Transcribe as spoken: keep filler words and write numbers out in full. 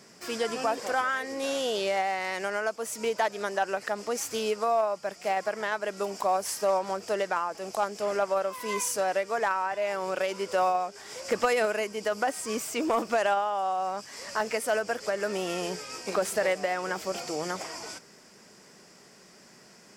Figlio di quattro anni e non ho la possibilità di mandarlo al campo estivo perché per me avrebbe un costo molto elevato, in quanto un lavoro fisso e regolare, un reddito che poi è un reddito bassissimo, però anche solo per quello mi, mi costerebbe una fortuna.